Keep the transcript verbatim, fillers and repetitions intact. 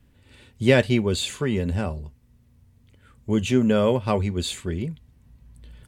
Yet he was free in hell. Would you know how he was free?